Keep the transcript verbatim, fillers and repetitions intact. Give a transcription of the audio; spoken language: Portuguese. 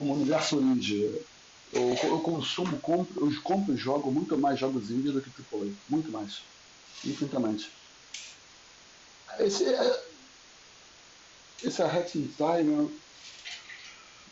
como universo indie, eu, eu consumo, compro, eu compro e jogo muito mais jogos indie do que triplo A. Muito mais. Infinitamente. Esse é... Esse é Hat in Time...